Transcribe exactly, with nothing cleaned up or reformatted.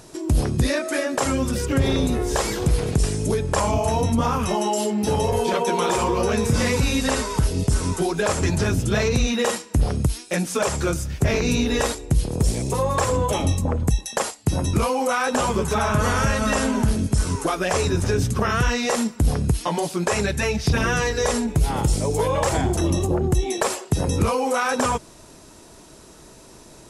Dipping through the streets with all my homeboys. Jumped in my Lolo and skated, pulled up and just laid it, and suckers hate it. Oh. Low riding all the time, grinding, while the haters just crying. I'm on some day that ain't shining. Nah, no way, no how. Low riding all